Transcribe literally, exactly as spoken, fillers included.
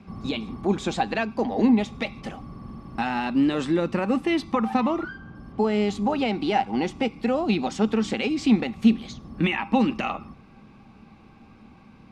y el impulso saldrá como un espectro. Ah, ¿nos lo traduces, por favor? Pues voy a enviar un espectro y vosotros seréis invencibles. ¡Me apunto!